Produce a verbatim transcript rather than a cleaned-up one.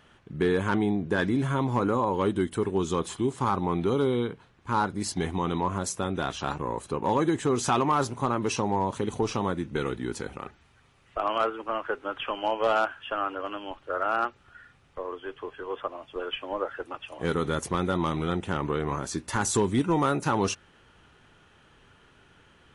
به همین دلیل هم حالا آقای دکتر قضاتلو فرماندار پردیس مهمان ما هستند در شهر آفتاب. آقای دکتر سلام عرض میکنم به شما، خیلی خوش آمدید به رادیو تهران. سلام عرض میکنم خدمت شما و شنوندگان محترم. آرزوی توفیق و سلامتی برای شما در خدمت شما. ارادتمندم، ممنونم که همراه ما هستید. تصاویر رو من تماشا